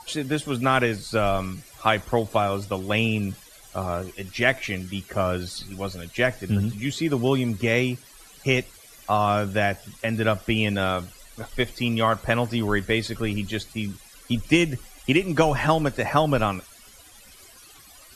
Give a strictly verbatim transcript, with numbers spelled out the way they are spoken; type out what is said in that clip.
this was not as um, high profile as the Lane uh, ejection because he wasn't ejected. Mm-hmm. But did you see the William Gay hit uh, that ended up being a fifteen-yard penalty where he basically he just he he did he didn't go helmet to helmet on